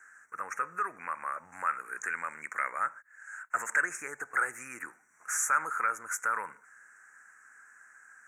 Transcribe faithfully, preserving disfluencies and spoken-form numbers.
Потому что вдруг мама обманывает или мама не права. А во-вторых, я это проверю с самых разных сторон.